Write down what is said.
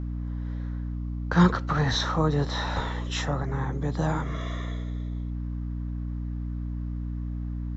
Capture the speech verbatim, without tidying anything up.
Как происходит черная беда?